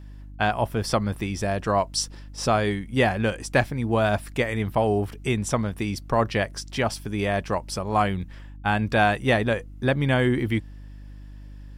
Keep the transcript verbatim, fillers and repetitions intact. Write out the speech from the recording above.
uh, off of some of these airdrops. So yeah, look, it's definitely worth getting involved in some of these projects just for the airdrops alone. And uh, yeah, look, let me know if you